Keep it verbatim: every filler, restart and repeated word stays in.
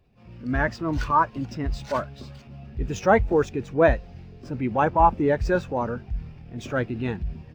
the maximum hot, intense sparks. If the strike force gets wet, simply wipe off the excess water and strike again.